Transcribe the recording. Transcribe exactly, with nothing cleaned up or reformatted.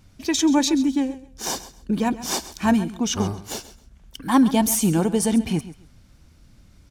فکرشون باشیم دیگه. میگم همین گوش کن، من میگم سینا رو بذاریم پی